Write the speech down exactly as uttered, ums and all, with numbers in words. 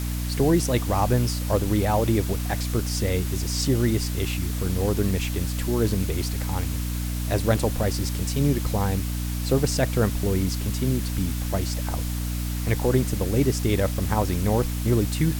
Stories like Robin's are the reality of what experts say is a serious issue for northern Michigan's tourism-based economy. As rental prices continue to climb, service sector employees continue to be priced out. And according to the latest data from Housing North, nearly two